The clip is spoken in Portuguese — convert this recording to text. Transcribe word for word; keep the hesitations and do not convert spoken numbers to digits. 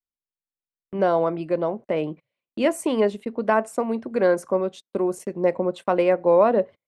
Não, amiga, não tem. E assim, as dificuldades são muito grandes, como eu te trouxe, né, como eu te falei agora.